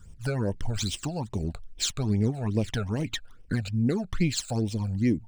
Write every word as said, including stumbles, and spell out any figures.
There are purses full of gold, spilling over left and right, and no piece falls on you.